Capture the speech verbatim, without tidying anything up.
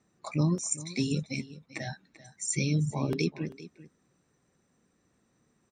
closely with the symbol liberty.